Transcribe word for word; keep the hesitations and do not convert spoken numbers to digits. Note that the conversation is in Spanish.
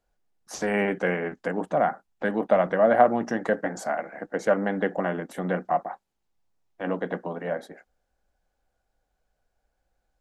Sí, te, te gustará, te gustará, te va a dejar mucho en qué pensar, especialmente con la elección del Papa, es lo que te podría decir.